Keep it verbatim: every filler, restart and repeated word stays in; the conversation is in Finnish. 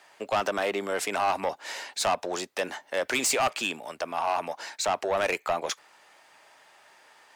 mukaan tämä Eddie Murphyn hahmo saapuu sitten, Prinssi Akeem on tämä hahmo, saapuu Amerikkaan, koska